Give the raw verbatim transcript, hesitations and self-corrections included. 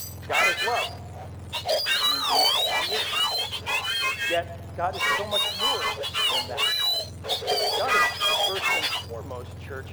God is love. Yet, God is so much more than that. God is first and foremost, church,